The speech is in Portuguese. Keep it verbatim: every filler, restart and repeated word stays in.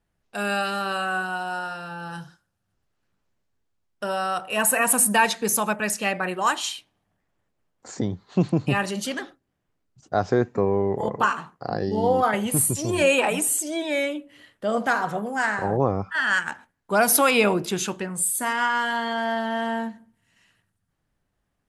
Ah, ah, essa, essa cidade que o pessoal vai pra esquiar é Bariloche? Sim, É Argentina? acertou. Opa! Aí, Boa, aí sim, hein? Aí sim, hein? Então tá, vamos lá. vamos lá. Ah, agora sou eu. Deixa eu pensar.